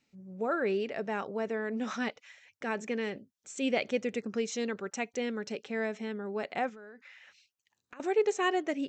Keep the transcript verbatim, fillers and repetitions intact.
worried about whether or not God's going to see that kid through to completion or protect him or take care of him or whatever, I've already decided that he